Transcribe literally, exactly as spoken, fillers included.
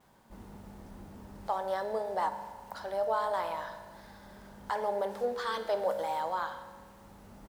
ตอนนี้มึงแบบเขาเรียกว่าอะไรอะอารมณ์มันพุ่งพ่านไปหมดแล้วอะ